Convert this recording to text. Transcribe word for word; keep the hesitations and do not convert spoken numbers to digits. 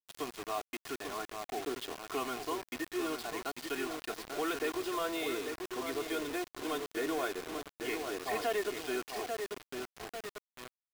선수가 밑으로 내려가 있고 그렇죠. 그러면서 미드필더 자리가 뒷자리로 바뀌었어요. 원래 대구즈만이 거기서 뛰었는데 그즈만이 내려와야 돼요. 예, 세 자리에서 두 자리에서 세 자리에서